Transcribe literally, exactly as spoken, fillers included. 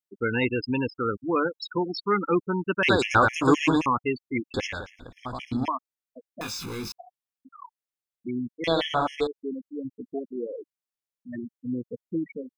Grenada's Minister of Works calls for an open debate about the party's future. The European support and the crucial